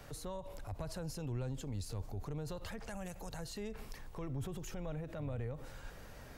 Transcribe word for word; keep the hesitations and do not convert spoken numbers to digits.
그래서 아파찬스 논란이 좀 있었고 그러면서 탈당을 했고 다시 그걸 무소속 출마를 했단 말이에요.